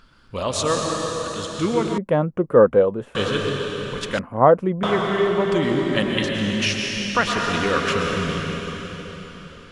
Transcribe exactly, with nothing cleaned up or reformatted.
Well, sir, let us do what we can to curtail this visit, which can hardly be agreeable to you and is inexpressibly irksome to me.